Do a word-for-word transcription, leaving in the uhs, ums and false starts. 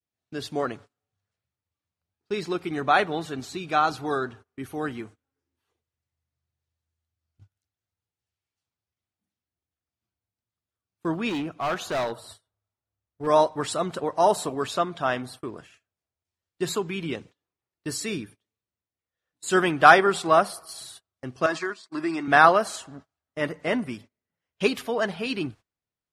this morning. Please look in your Bibles and see God's Word before you. For we ourselves were, all, were, some, or also were sometimes foolish, disobedient, deceived, serving divers lusts and pleasures, living in malice and envy, hateful and hating